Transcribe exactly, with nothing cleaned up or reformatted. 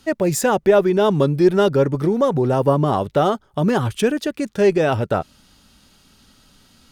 અમને પૈસા આપ્યા વિના મંદિરના ગર્ભગૃહમાં બોલાવવામાં આવતાં અમે આશ્ચર્યચકિત થઈ ગયા હતા.